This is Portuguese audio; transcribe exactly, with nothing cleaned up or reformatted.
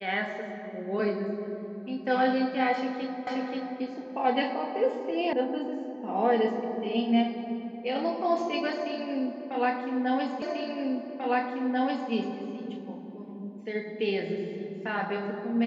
essas coisas. Então a gente acha que acha que isso pode acontecer, tantas histórias que tem, né. Eu não consigo, assim, falar que não existe, assim, falar que não existe, assim, tipo, com certeza, assim, sabe. Eu fico